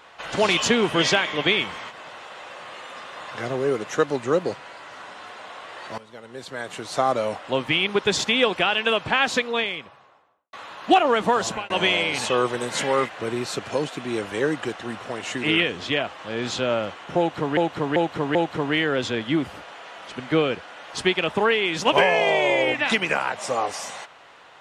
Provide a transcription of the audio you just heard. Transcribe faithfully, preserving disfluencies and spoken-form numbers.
twenty-two for Zach LaVine. Got away with a triple dribble. Oh, he's got a mismatch with Sato. LaVine with the steal, got into the passing lane. What a reverse by LaVine. Serving and swerve, but he's supposed to be a very good three-point shooter. He is, yeah. His uh, pro career, career, career, career as a youth, it's been good. Speaking of threes, LaVine! Oh, give me the hot sauce.